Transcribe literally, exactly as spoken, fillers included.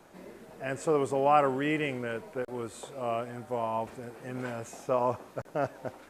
And so there was a lot of reading that, that was uh, involved in, in this. So